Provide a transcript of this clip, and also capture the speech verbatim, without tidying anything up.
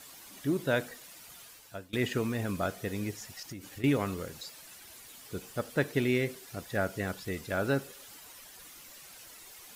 To तक। अगले show में हम बात करेंगे सिक्सटी थ्री ऑनवर्ड्स। तो तब तक के लिए अब चाहते हैं आपसे इजाज़त।